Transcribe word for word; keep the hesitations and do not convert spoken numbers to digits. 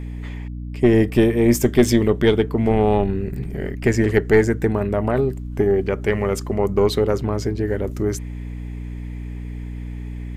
Que, que he visto que si uno pierde como, eh, que si el G P S te manda mal, te, ya te demoras como dos horas más en llegar a tu destino.